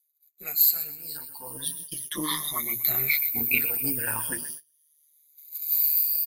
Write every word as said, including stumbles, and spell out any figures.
La salle mise en cause est toujours en étage ou éloignée de la rue.